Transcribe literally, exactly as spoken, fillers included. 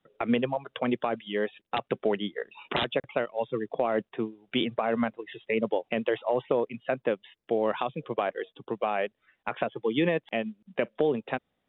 a minimum of twenty-five years up to forty years. Projects are also required to be environmentally sustainable. And there's also incentives for housing providers to provide accessible units. And the full intent